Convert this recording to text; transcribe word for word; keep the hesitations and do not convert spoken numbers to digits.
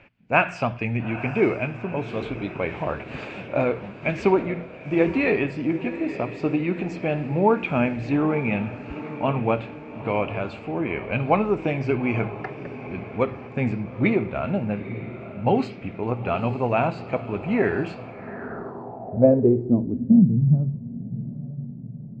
That's something that you can do, and for most of us would be quite hard. Uh, and so what you, the idea is that you give this up so that you can spend more time zeroing in on what God has for you. And one of the things that we have, what things that we have done, and that most people have done over the last couple of years, mandates notwithstanding, have